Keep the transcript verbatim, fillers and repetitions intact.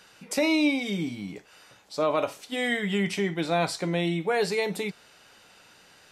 T. So I've had a few YouTubers asking me, where's the M T